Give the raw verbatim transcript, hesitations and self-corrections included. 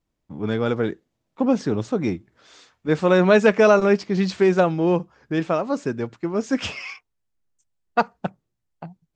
O nego olha pra ele, como assim? Eu não sou gay. Ele falou, mas aquela noite que a gente fez amor. Ele fala, você deu porque você quis.